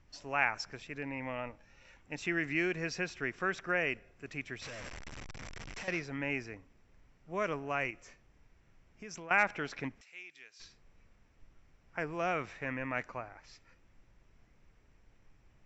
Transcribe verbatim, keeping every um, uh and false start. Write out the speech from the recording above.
last because she didn't even want. And she reviewed his history. First grade, the teacher said. Teddy's amazing. What a light. His laughter is contagious. I love him in my class.